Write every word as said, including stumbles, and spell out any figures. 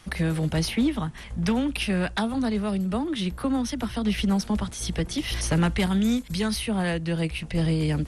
ne vont pas suivre. Donc, euh, avant d'aller voir une banque, j'ai commencé par faire du financement participatif. Ça m'a permis, bien sûr, de récupérer un